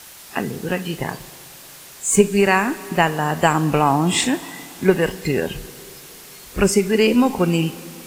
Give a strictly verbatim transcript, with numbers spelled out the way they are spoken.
Allegro agitato. Seguirà dalla Dame Blanche l'ouverture. Proseguiremo con il